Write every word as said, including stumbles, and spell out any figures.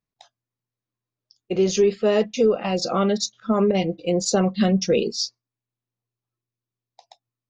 It is referred to as honest comment in some countries.